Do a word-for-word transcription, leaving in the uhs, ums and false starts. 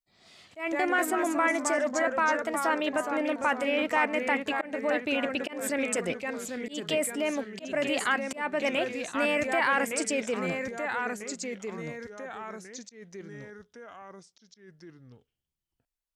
രണ്ടു മാസം മുമ്പാണ് ചെറുപുഴ പാലത്തിന് സമീപത്തു നിന്നും പതിനേഴുകാരനെ തട്ടിക്കൊണ്ടുപോയി പീഡിപ്പിക്കാൻ ശ്രമിച്ചത്. ഈ കേസിലെ മുഖ്യപ്രതി അധ്യാപകനെ നേരത്തെ അറസ്റ്റ് ചെയ്തിരുന്നു.